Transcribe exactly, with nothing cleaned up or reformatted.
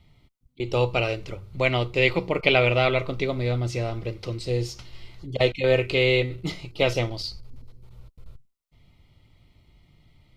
Y todo para adentro. Bueno, te dejo porque la verdad hablar contigo me dio demasiada hambre, entonces ya hay que ver qué, qué hacemos.